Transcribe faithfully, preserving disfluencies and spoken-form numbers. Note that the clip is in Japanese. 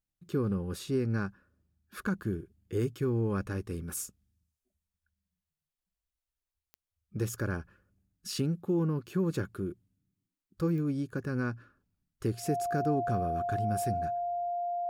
教の教えが深く影響を与えています。ですから信仰の強弱という言い方が適切かどうかは分かりませんが、